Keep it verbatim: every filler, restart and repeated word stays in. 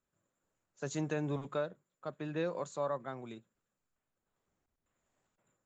सचिन तेंदुलकर, कपिल देव और सौरव गांगुली।